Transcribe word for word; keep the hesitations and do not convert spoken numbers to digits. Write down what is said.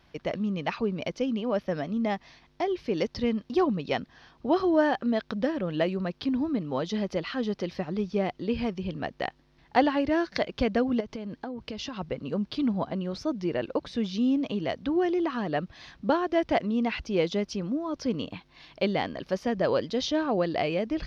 لتأمين نحو مئتين وثمانين ألف لتر يوميا، وهو مقدار لا يمكنه من مواجهة الحاجة الفعلية لهذه المادة. العراق كدولة أو كشعب يمكنه أن يصدر الأكسجين إلى دول العالم بعد تأمين احتياجات مواطنيه، إلا أن الفساد والجشع والأيادي